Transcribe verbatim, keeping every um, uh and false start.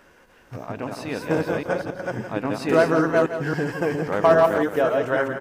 Uh, I don't see it. I don't see it. Driver, driver, car freaked out. Driver.